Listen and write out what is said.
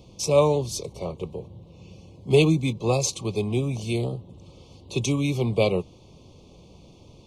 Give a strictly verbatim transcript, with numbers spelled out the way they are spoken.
ourselves accountable. May we be blessed with a new year to do even better.